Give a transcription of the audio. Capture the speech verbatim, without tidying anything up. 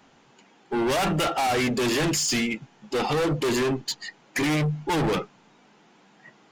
What the eye doesn't see, the heart doesn't grieve over.